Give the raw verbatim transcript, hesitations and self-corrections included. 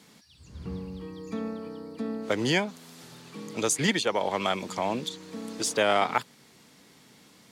Bei mir, und das liebe ich aber auch an meinem Account, ist der